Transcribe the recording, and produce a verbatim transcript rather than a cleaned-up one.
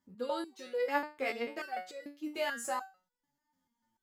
दोन जुलयाक कॅलेंडराचेर कितें आसा?